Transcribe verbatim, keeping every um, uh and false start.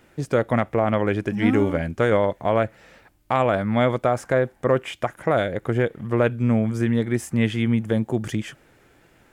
Že to jako naplánovali, že teď no. vyjdou ven, to jo, ale, ale moje otázka je, proč takhle, jakože v lednu, v zimě, kdy sněží, mít venku bříšku?